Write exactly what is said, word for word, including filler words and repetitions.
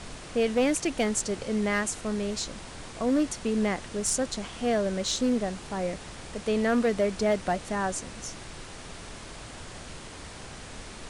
They advanced against it in mass formation, only to be met with such a hail of machine-gun fire that they numbered their dead by thousands.